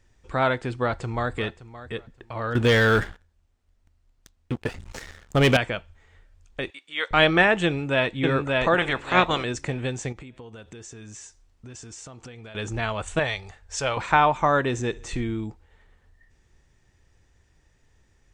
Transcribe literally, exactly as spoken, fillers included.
product is brought to market, it, are there... Let me back up. You're, I imagine that you're, that part of your problem is convincing people that this is this is something that is now a thing. So how hard is it to